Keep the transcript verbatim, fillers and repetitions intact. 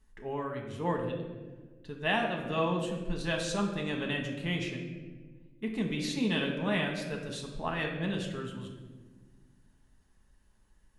or exhorted, to that of those who possess something of an education, it can be seen at a glance that the supply of ministers was